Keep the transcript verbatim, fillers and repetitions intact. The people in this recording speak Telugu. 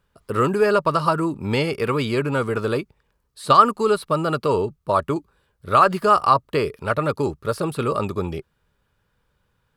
రెండువేల పదహారు మే ఇరవై ఏడున విడుదలై, సానుకూల స్పందనతో పాటు రాధికా ఆప్టే నటనకు ప్రశంసలు అందుకుంది.